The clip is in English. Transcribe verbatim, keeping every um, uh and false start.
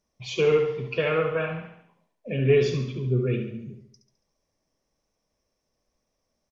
observe the caravan and listen to the radio.